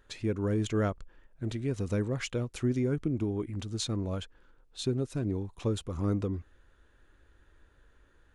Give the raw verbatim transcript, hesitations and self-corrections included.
He had raised her up, and together they rushed out through the open door into the sunlight, Sir Nathaniel close behind them.